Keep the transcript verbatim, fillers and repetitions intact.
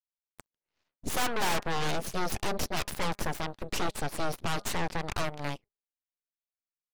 Some libraries use internet filters on computers used by children only.